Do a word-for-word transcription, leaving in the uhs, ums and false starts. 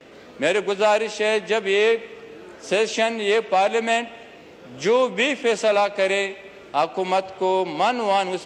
मेरी गुजारिश है, जब ये सेशन, ये पार्लियामेंट जो भी फैसला करे, हुकूमत को मन वन उस